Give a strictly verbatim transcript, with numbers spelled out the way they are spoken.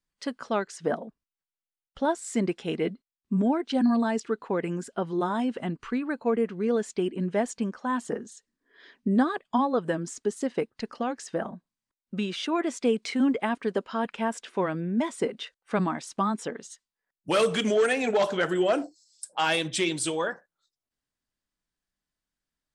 to Clarksville. Plus syndicated more generalized recordings of live and pre-recorded real estate investing classes, not all of them specific to Clarksville. Be sure to stay tuned after the podcast for a message from our sponsors. Well, good morning and welcome everyone. I am James Orr.